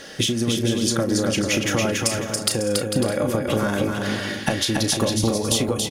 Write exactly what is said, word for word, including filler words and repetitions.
She's always been a discarded graduate. She tried to write off her plan, and she just got bored. She got